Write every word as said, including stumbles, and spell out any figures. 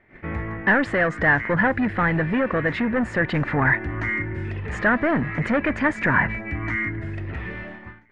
Our sales staff will help you find the vehicle that you've been searching for. Stop in and take a test drive.